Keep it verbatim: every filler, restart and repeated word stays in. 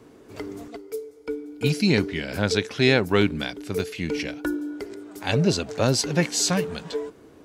Ethiopia has a clear roadmap for the future, and there's a buzz of excitement